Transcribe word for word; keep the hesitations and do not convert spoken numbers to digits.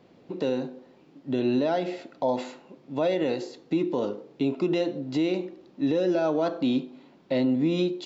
The life of various people, including J. Lelawati and V.